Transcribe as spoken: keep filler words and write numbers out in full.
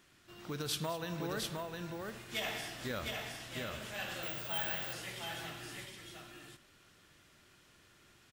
With a small inboard? With a small inboard? Yes. Yeah. Yes. Yeah. yeah. It has a flat, like a six, like a six or something.